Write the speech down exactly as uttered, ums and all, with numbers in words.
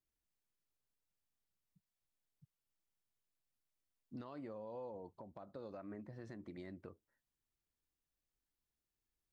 No, yo comparto totalmente ese sentimiento.